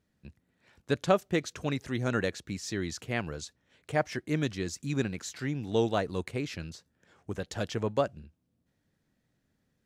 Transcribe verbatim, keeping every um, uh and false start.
The ToughPix twenty-three hundred X P series cameras capture images even in extreme low-light locations with a touch of a button.